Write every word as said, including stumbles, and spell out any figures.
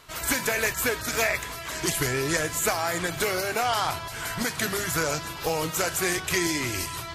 sind der letzte Dreck. Ich will jetzt einen Döner mit Gemüse und Tzatziki.